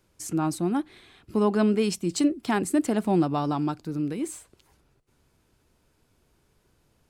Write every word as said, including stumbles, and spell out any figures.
sonra programı değiştiği için kendisine telefonla bağlanmak durumundayız.